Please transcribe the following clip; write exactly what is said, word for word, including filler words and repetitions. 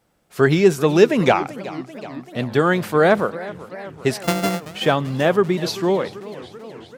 For he is the living God, enduring forever. His shall never be destroyed.